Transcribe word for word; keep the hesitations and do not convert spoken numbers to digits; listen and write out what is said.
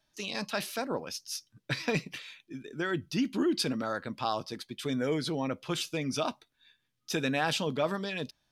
the anti-federalists. There are deep roots in American politics between those who want to push things up to the national government and